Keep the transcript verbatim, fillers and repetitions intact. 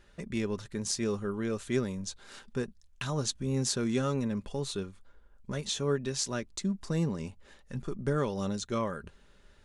might be able to conceal her real feelings, but Alice, being so young and impulsive, might show her dislike too plainly and put Beryl on his guard.